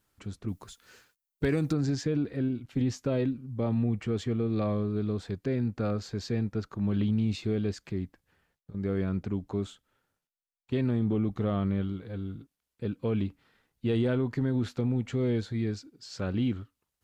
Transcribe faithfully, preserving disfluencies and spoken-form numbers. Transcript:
muchos trucos. Pero entonces el, el freestyle va mucho hacia los lados de los setentas, sesentas, como el inicio del skate, donde habían trucos que no involucraban el, el, el ollie. Y hay algo que me gusta mucho de eso y es salir.